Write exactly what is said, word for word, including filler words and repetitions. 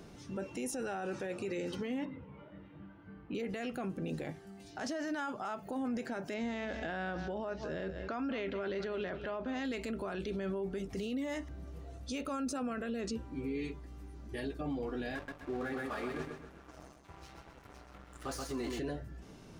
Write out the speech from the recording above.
बत्तीस हज़ार रुपये की रेंज में है। ये डेल कंपनी का है। अच्छा जनाब, आपको हम दिखाते हैं बहुत कम रेट वाले जो लैपटॉप हैं लेकिन क्वालिटी में वो बेहतरीन है। ये कौन सा मॉडल है जी? ये डेल का मॉडल है, कोर आई फाइव फर्स्ट जनरेशन है।